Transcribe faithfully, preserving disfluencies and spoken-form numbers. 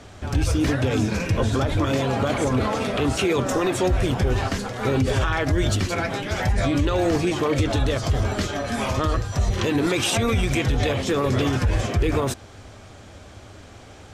You see today a black man, a black woman, and killed twenty-four people in the Hyde region. You know he's gonna get the death penalty, huh? And to make sure you get the death penalty, they're gonna